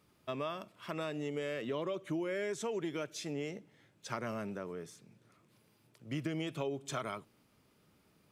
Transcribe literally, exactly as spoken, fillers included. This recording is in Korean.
아마 하나님의 여러 교회에서 우리가 친히 자랑한다고 했습니다. 믿음이 더욱 자라고